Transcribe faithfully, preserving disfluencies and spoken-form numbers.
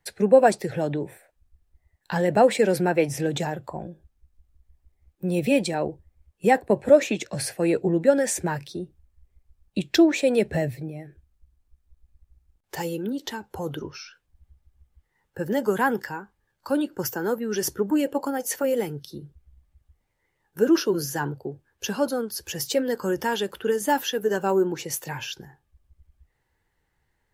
spróbować tych lodów, ale bał się rozmawiać z lodziarką. Nie wiedział, jak poprosić o swoje ulubione smaki i czuł się niepewnie. Tajemnicza podróż. Pewnego ranka konik postanowił, że spróbuje pokonać swoje lęki. Wyruszył z zamku, przechodząc przez ciemne korytarze, które zawsze wydawały mu się straszne.